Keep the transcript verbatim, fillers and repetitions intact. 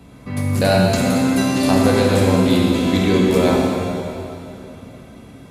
Dan sampai ketemu di video gua